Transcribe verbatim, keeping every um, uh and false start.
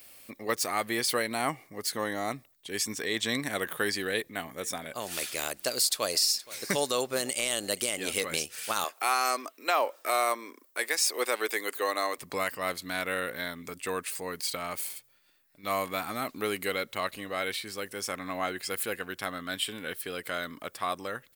What's obvious right now? What's going on? Jason's aging at a crazy rate. No, that's not it. Oh, my God. That was twice. twice. The cold open, and again, yeah, you hit twice. me. Wow. Um, no, um, I guess with everything with going on with the Black Lives Matter and the George Floyd stuff and all of that, I'm not really good at talking about issues like this. I don't know why, because I feel like every time I mention it, I feel like I'm a toddler